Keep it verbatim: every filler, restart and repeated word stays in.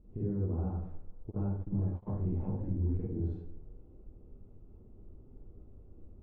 Here laugh, laugh my hearty, healthy wickedness.